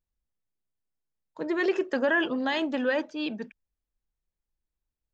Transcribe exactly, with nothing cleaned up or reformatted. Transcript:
خدي بالك التجارة الأونلاين دلوقتي